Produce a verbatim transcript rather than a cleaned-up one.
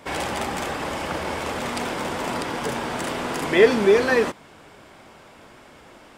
mail mail है